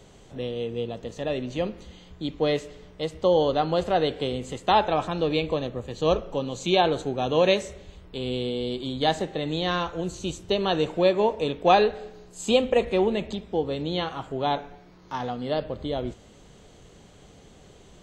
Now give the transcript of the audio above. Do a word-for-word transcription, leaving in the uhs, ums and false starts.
de, de la tercera división. Y pues esto da muestra de que se estaba trabajando bien con el profesor, conocía a los jugadores eh, y ya se tenía un sistema de juego, el cual siempre que un equipo venía a jugar a la Unidad Deportiva